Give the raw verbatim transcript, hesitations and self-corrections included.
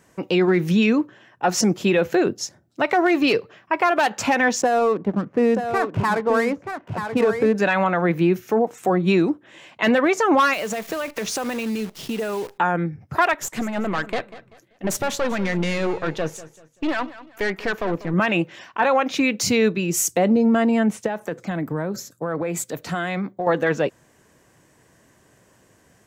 a review of some keto foods. Like a review. I got about ten or so different foods, so kind of categories, foods, kind of categories of keto foods that I want to review for, for you. And the reason why is I feel like there's so many new keto um, products coming on the market. And especially when you're new or just, you know, very careful with your money, I don't want you to be spending money on stuff that's kind of gross or a waste of time, or there's a